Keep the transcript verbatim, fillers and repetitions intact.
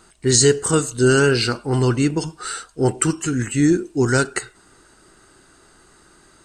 Les épreuves de nage en eau libre ont toutes lieu au lac.